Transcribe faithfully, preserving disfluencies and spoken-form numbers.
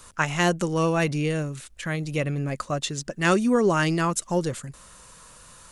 I had the low idea of trying to get him in my clutches, but now you are lying. Now it's all different.